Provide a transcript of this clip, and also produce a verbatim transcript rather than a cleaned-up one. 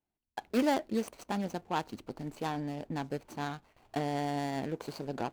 Ile jest w stanie zapłacić potencjalny nabywca e, luksusowego